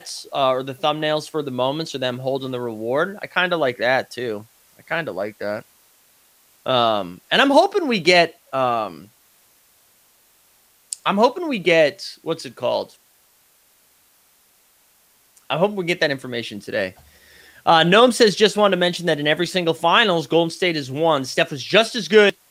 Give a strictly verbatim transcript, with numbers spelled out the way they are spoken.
uh, or the thumbnails for the moments or them holding the reward. I kind of like that too. I kind of like that. Um, and I'm hoping we get, um, I'm hoping we get, what's it called? I hope we get that information today. Uh, Gnome says, just wanted to mention that in every single finals, Golden State has won. Steph was just as good